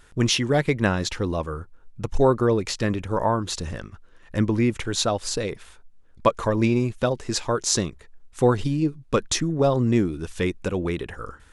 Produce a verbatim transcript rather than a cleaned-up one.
When she recognized her lover, the poor girl extended her arms to him and believed herself safe. But Carlini felt his heart sink, for he but too well knew the fate that awaited her.